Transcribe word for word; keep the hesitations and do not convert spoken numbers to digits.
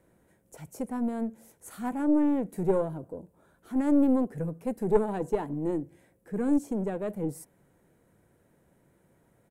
자칫하면 사람을 두려워하고 하나님은 그렇게 두려워하지 않는 그런 신자가 될 수